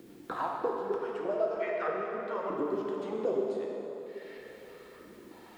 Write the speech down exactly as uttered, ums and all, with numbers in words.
ঘাটটা কিভাবে জোড়া লাগাবে তা নিয়ে কিন্তু আমার যথেষ্ট চিন্তা হচ্ছে।